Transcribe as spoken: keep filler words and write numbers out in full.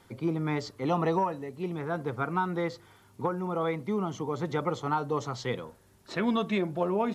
Quilmes, el hombre gol de Quilmes, Dante Fernández, gol número veintiuno en su cosecha personal, dos a cero. Segundo tiempo, el Boys